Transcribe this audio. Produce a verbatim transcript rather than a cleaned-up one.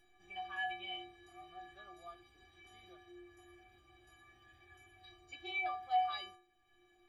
He's gonna hide again. I don't know, you better watch Chiquita. Chiquita don't play hide and seek.